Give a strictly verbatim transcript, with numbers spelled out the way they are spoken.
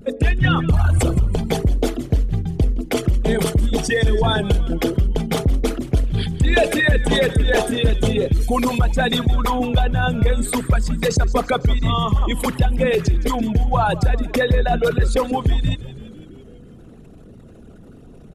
Kenya pasa F D J one Tie tie tie tie tie tie Kunu machali bulunga nange nsufa shidesha paka pili Ifutangeji jumbuwa chali telela lolesho mubili